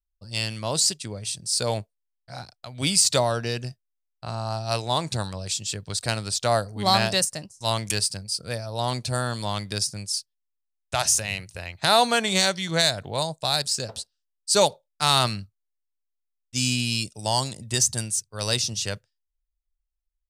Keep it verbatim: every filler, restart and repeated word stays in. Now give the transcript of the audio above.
in most situations. So uh, we started uh, a long-term relationship was kind of the start. We long met, distance. Long distance. Yeah, long-term, long distance. The same thing. How many have you had? Well, five sips. So um, the long distance relationship,